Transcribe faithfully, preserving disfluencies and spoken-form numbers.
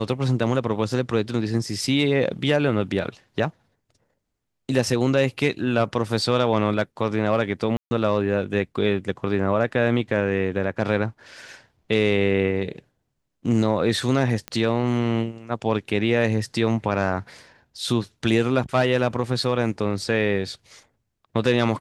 Nosotros presentamos la propuesta del proyecto y nos dicen si sí es viable o no es viable, ¿ya? Y la segunda es que la profesora, bueno, la coordinadora, que todo el mundo la odia, de, eh, la coordinadora académica de, de la carrera, eh, no, es una gestión, una porquería de gestión para suplir la falla de la profesora, entonces no teníamos